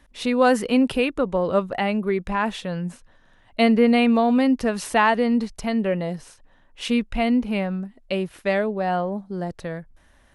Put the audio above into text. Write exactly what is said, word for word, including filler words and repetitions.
She was incapable of angry passions, and in a moment of saddened tenderness, she penned him a farewell letter.